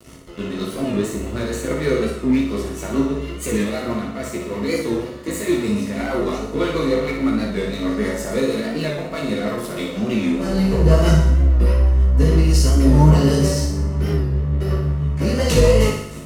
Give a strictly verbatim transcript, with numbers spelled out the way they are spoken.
donde los hombres y mujeres servidores públicos en salud celebraron la paz y progreso que se vive en Nicaragua con el gobierno del comandante Daniel Ortega Saavedra y la compañera Rosario Murillo. De mis amores,